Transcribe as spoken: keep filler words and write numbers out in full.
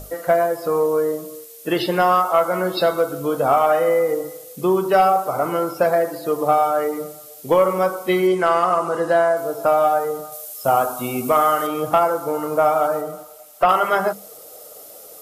देखै सोए, तृष्णा अगन शब्द बुझाए, दूजा भरम सहज सुभाए, गुरमति नाम हृदय बसाए, साची बाणी हर गुण गाए। तन मह